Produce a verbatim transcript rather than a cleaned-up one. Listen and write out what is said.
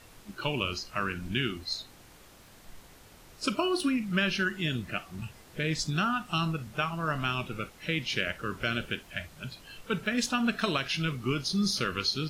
and colas are in the news. Suppose we measure income based not on the dollar amount of a paycheck or benefit payment, but based on the collection of goods and services